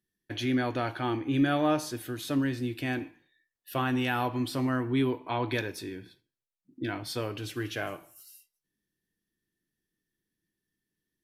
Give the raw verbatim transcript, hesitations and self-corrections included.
at gmail dot com. Email us if for some reason you can't find the album somewhere. We will, I'll get it to you. You know, so just reach out.